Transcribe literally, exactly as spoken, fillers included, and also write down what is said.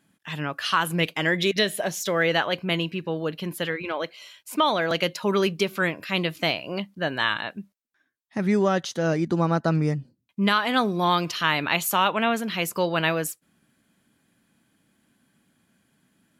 I don't know, cosmic energy, just a story that like many people would consider, you know, like smaller, like a totally different kind of thing than that. Have you watched uh, Y Tu Mamá También? Not in a long time. I saw it when I was in high school when I was